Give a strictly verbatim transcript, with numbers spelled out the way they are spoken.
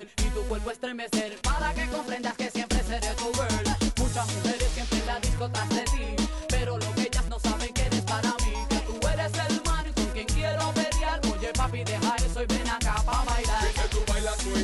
y tu cuerpo estremecer, para que comprendas que siempre seré tu girl. Muchas mujeres siempre en la disco tras de ti, pero lo que ellas no saben que eres para mí, que tú eres el man con quien quiero pelear. Oye papi, deja eso y ven acá pa' bailar.